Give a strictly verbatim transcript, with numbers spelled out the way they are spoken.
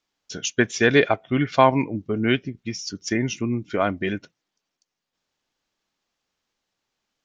Spezielle Acrylfarben und benötigt bis zu zehn Stunden für ein Bild.